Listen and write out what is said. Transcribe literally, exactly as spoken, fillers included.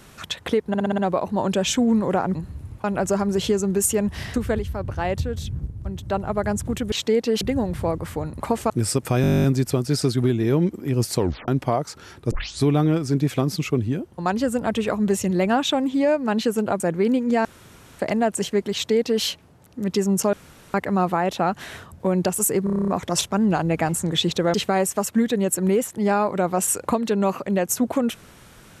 klebt dann aber auch mal unter Schuhen oder an. Also haben sich hier so ein bisschen zufällig verbreitet und dann aber ganz gute bestätigte Bedingungen vorgefunden. Koffer. Jetzt feiern Sie zwanzigstes Jubiläum Ihres Zollparks. So lange sind die Pflanzen schon hier? Und manche sind natürlich auch ein bisschen länger schon hier, manche sind auch seit wenigen Jahren. Verändert sich wirklich stetig mit diesem Zollpark immer weiter. Und das ist eben auch das Spannende an der ganzen Geschichte, weil ich weiß, was blüht denn jetzt im nächsten Jahr oder was kommt denn noch in der Zukunft.